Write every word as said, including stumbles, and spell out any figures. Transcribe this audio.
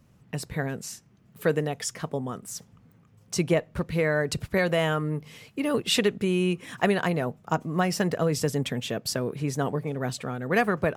as parents for the next couple months to get prepared, to prepare them? You know, should it be, I mean, I know uh, my son always does internships, so he's not working in a restaurant or whatever, but